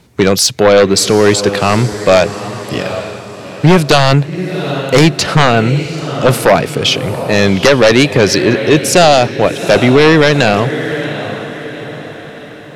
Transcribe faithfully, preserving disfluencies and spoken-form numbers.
We don't spoil the stories to come, but yeah. We have done a ton of fly fishing. And get ready, because it, it's, uh, what, February right now?